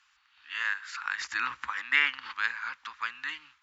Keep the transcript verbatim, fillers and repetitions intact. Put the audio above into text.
Yes, I still finding. Very hard to finding.